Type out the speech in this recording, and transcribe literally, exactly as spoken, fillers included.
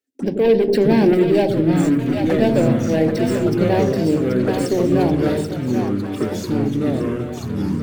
The boy looked around for the other man, but other operators had been out of it, but saw none.